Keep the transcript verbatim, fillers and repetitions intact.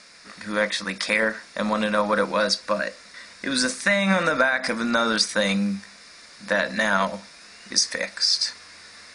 who actually care and want to know what it was, but it was a thing on the back of another thing that now is fixed.